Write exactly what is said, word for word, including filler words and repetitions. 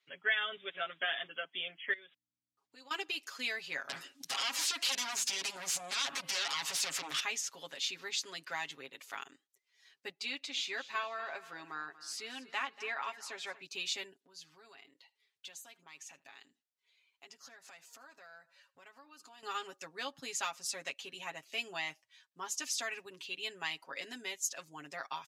the grounds, which none of that ended up being true. We want to be clear here. The officer Kitty was dating was not the DARE officer from the high school that she recently graduated from. But due to sheer power of rumor, soon that DARE officer's reputation was ruined, just like Mike's had been. And to clarify further, whatever was going on with the real police officer that Katie had a thing with must have started when Katie and Mike were in the midst of one of their off